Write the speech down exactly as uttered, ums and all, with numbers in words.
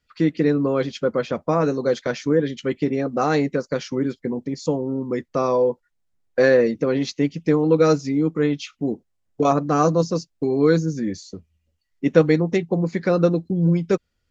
porque querendo ou não, a gente vai pra Chapada, é lugar de cachoeira, a gente vai querer andar entre as cachoeiras, porque não tem só uma e tal. É, então a gente tem que ter um lugarzinho pra gente, tipo, guardar as nossas coisas, isso. E também não tem como ficar andando com muita.